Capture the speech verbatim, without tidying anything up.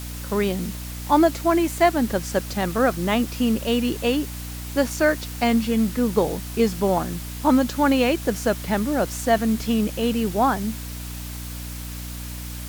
Korean. On the twenty-seventh of September of nineteen eighty-eight, the search engine Google is born. On the twenty-eighth of September of seventeen eighty-one,